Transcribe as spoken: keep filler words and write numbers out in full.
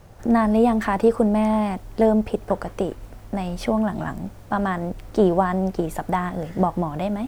นานหรือยังคะที่คุณแม่เริ่มผิดปกติในช่วงหลังๆประมาณกี่วันกี่สัปดาห์เอ่ยบอกหมอได้ไหม